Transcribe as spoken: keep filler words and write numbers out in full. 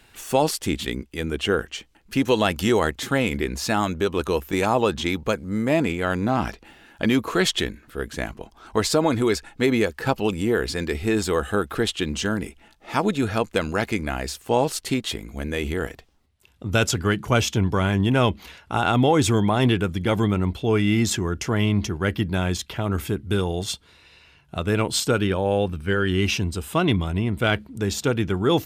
False teaching in the church. People like you are trained in sound biblical theology, but many are not. A new Christian, for example, or someone who is maybe a couple years into his or her Christian journey. How would you help them recognize false teaching when they hear it? That's a great question, Brian. You know, I'm always reminded of the government employees who are trained to recognize counterfeit bills. Uh, they don't study all the variations of funny money. In fact, they study the real